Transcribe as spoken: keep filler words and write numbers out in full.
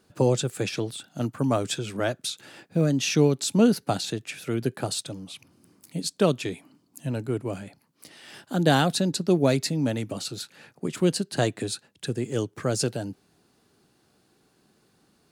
port officials and promoters' reps who ensured smooth passage through the customs. It's dodgy, in a good way. And out into the waiting minibuses, which were to take us to the Il Presidente.